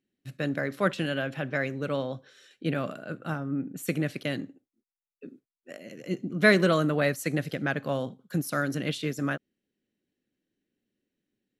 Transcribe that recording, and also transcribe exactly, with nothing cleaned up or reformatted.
I've been very fortunate. I've had very little, you know, uh, um, significant, eh, very little in the way of significant medical concerns and issues in my